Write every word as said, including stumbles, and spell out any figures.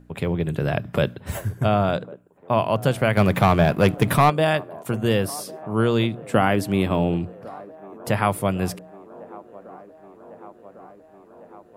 Okay, we'll get into that. But uh, I'll, I'll touch back on the combat. Like, the combat for this really drives me home to how fun this